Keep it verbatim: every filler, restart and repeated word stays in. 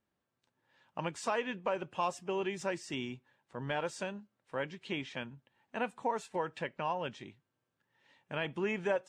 I'm excited by the possibilities I see for medicine, for education, and of course for technology. And I believe that